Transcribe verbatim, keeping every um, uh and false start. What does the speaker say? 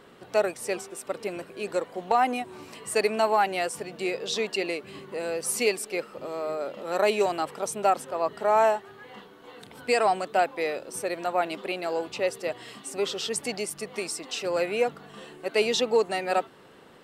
Вторых сельскоспортивных игр Кубани, соревнования среди жителей сельских районов Краснодарского края. В первом этапе соревнований приняло участие свыше шестидесяти тысяч человек. Это ежегодное мероприятие.